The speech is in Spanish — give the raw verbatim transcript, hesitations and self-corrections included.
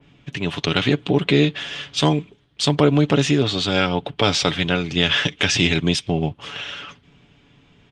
marketing en fotografía porque son, son pare- muy parecidos, o sea, ocupas al final del día casi el mismo,